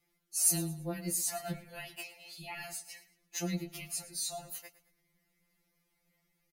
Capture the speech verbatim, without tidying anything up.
So what is Salad like? He asked, trying to get some sort of